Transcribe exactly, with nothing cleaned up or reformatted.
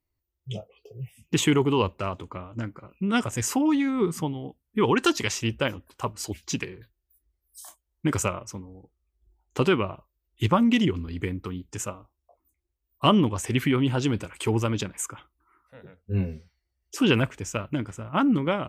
なるほどね。で、収録どうだったとか、なんか、なんかね、そういう、その、要は俺たちが知りたいのって多分そっちで、なんかさ、その、例えば、エヴァンゲリオンのイベントに行ってさ、庵野がセリフ読み始めたら興ざめじゃないですか。うん。そうじゃなくてさ、なんかさ、庵野が